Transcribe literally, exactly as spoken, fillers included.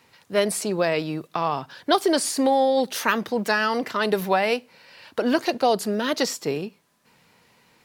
then see where you are. Not in a small, trampled down kind of way, but look at God's majesty